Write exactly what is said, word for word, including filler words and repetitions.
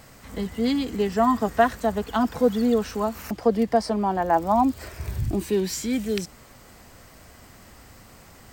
Et puis les gens repartent avec un produit au choix. On ne produit pas seulement la lavande, on fait aussi des